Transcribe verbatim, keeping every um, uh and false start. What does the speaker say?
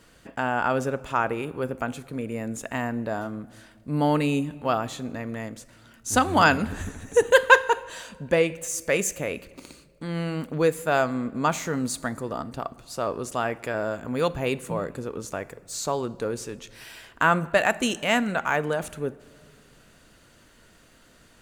Uh, I was at a party with a bunch of comedians, and um, Moni, well, I shouldn't name names, someone baked space cake mm, with um, mushrooms sprinkled on top. So it was like, uh, and we all paid for it because it was like a solid dosage. Um, but at the end, I left with